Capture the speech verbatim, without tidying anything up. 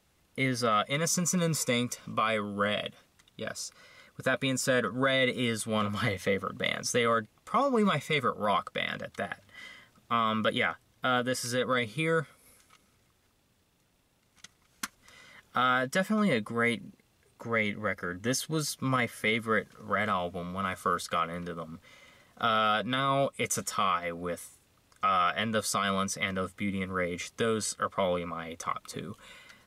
is uh, Innocence and Instinct by Red. Yes. With that being said, Red is one of my favorite bands. They are probably my favorite rock band at that. Um, but yeah, uh, this is it right here. Uh, definitely a great, great record. This was my favorite Red album when I first got into them. Uh, now it's a tie with uh, End of Silence and Of Beauty and Rage. Those are probably my top two.